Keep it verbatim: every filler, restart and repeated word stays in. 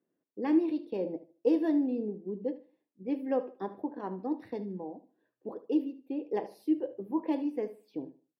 L'Américaine Evelyn Wood développe un programme d'entraînement pour éviter la subvocalisation.